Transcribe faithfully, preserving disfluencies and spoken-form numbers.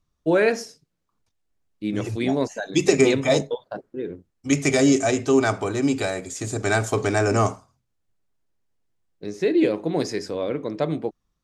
Pues, y nos fuimos al Viste que, que entretiempo hay, todos a salir. viste que hay, hay toda una polémica de que si ese penal fue penal o no. ¿En serio? ¿Cómo es eso? A ver, contame un poco.